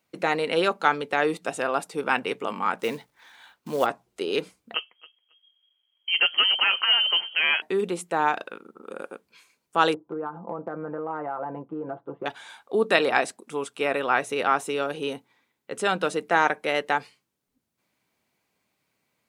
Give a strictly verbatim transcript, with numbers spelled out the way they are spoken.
Tämä niin ei olekaan mitään yhtä sellaista hyvän diplomaatin muottia. Yhdistää valittuja on tämmöinen laaja-alainen kiinnostus ja uteliaisuuskin erilaisiin asioihin. Että se on tosi tärkeää.